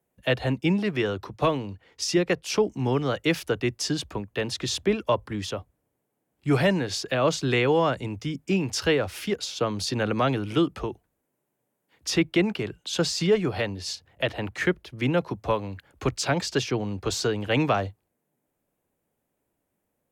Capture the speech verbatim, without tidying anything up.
at han indleverede kuponen cirka to måneder efter det tidspunkt, Danske Spil oplyser. Johannes er også lavere end de en komma treogfirs, som signalementet lød på. Til gengæld så siger Johannes, at han købte vinderkuponen på tankstationen på Sædding Ringvej.